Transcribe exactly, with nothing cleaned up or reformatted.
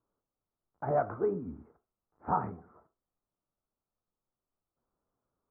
I agree. Fine.